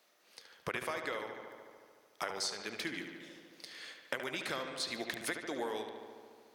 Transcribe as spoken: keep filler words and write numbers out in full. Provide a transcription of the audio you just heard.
But if I go, I will send him to you. And when he comes, he will convict the world